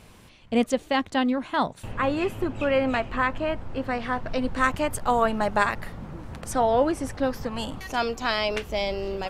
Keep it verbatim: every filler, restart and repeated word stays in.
and its effect on your health. I used to put it in my pocket if I have any packets or in my bag. So always it's close to me. Sometimes in my